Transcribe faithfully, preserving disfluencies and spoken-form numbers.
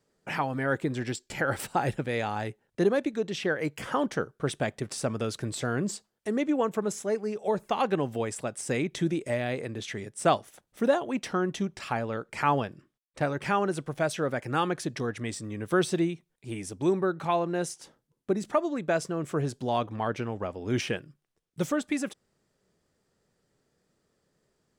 how Americans are just terrified of A I, then it might be good to share a counter perspective to some of those concerns, and maybe one from a slightly orthogonal voice, let's say, to the A I industry itself. For that, we turn to Tyler Cowen. Tyler Cowen is a professor of economics at George Mason University. He's a Bloomberg columnist, but he's probably best known for his blog Marginal Revolution. The first piece of